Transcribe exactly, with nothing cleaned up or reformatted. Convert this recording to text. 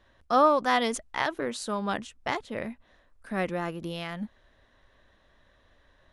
"Oh, that is ever so much better!" cried Raggedy Ann.